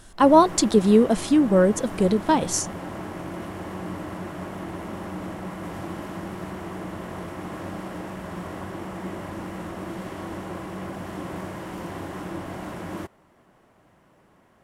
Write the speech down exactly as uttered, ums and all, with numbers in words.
I want to give you a few words of good advice.